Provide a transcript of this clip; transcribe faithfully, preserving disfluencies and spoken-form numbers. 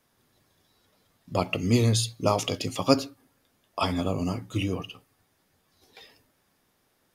Battı Millins laughed at him fakat aynalar ona gülüyordu.